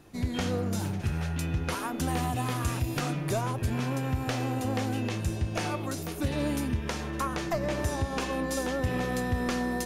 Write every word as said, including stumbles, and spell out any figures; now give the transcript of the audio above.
I'm glad I've forgotten everything I ever learned.